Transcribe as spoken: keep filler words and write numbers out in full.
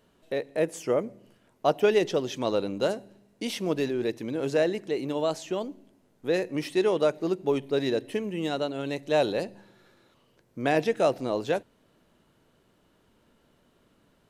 Edström, atölye çalışmalarında iş modeli üretimini özellikle inovasyon ve müşteri odaklılık boyutlarıyla tüm dünyadan örneklerle mercek altına alacak